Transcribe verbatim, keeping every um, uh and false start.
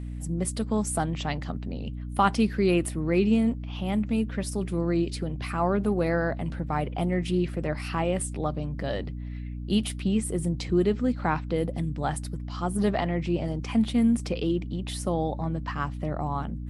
Mystical Sunshine Company. Fati creates radiant, handmade crystal jewelry to empower the wearer and provide energy for their highest loving good. Each piece is intuitively crafted and blessed with positive energy and intentions to aid each soul on the path they're on.